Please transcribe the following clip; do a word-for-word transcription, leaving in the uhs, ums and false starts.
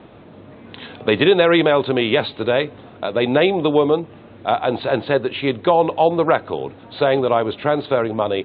They did in their email to me yesterday. Uh, they named the woman uh, and, and said that she had gone on the record saying that I was transferring money